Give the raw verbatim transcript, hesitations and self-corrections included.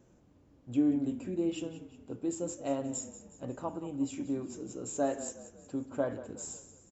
During liquidation, the business ends and the company distributes its assets to creditors.